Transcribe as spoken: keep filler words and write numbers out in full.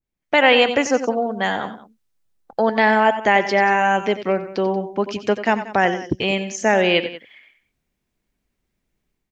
Pero ahí empezó como una, una batalla de pronto un poquito campal en saber